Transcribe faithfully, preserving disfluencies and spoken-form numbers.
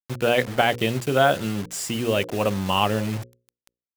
back back into that and see like what a modern